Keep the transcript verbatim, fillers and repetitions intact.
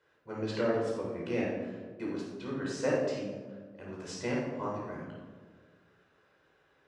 When Miss Dartle spoke again, it was through her set teeth and with a stamp upon the ground.